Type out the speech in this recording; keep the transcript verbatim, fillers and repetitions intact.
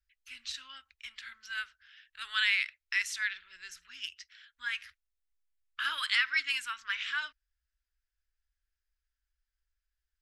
can show up in terms of the one I I started with is weight. Like, oh, everything is awesome. I have